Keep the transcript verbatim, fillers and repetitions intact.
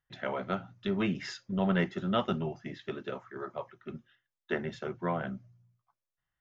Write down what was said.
However, DeWeese nominated another Northeast Philadelphia Republican, Dennis O'Brien.